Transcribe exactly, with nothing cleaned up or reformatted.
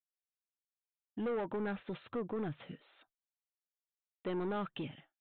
Lågornas och skuggornas hus. Demonakier.